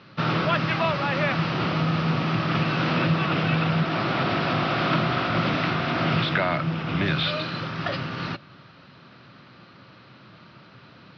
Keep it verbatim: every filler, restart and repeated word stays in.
Watch your boat right here. Scott missed.